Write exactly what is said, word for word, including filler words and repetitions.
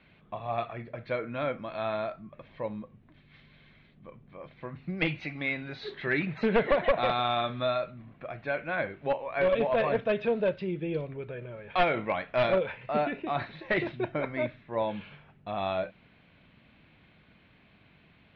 Uh, I I don't know. Uh, from from meeting me in the street. um, uh, I don't know. What, well, what if, they, I... if they turned their T V on, would they know you? Oh right. Uh, oh. uh, uh, they know me from. Uh,